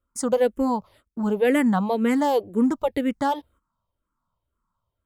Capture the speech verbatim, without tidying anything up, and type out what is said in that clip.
சுடறப்போ ஒருவேள நம்ம மேல குண்டு பட்டுவிட்டால்?